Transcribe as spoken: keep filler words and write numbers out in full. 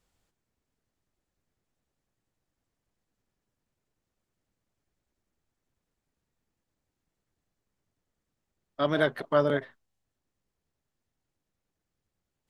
Ah, mira, qué padre.